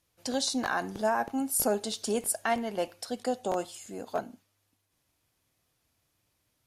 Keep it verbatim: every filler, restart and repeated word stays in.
Elektrischen Anlagen sollte stets ein Elektriker durchführen.